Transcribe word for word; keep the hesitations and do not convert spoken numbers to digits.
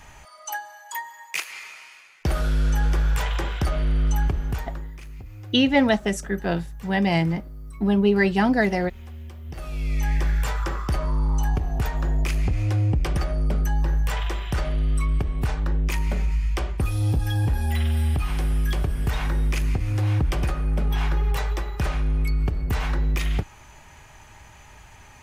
Even with this group of women, when we were younger, there were